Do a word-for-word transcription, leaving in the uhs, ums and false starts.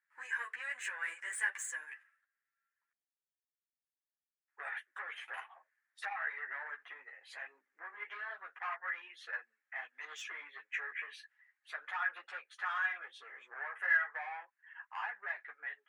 We hope you enjoy this episode. Well, first of all, sorry you're going through this. And when you're dealing with properties and, and ministries and churches, sometimes it takes time, as there's warfare involved. I'd recommend